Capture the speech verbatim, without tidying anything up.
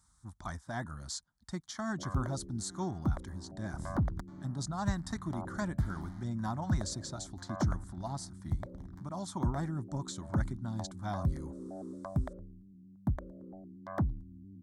of Pythagoras take charge of her husband's school after his death, and does not antiquity credit her with being not only a successful teacher of philosophy, but also a writer of books of recognized value.